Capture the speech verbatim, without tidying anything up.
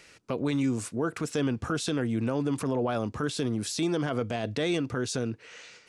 But when you've worked with them in person or you know them for a little while in person and you've seen them have a bad day in person,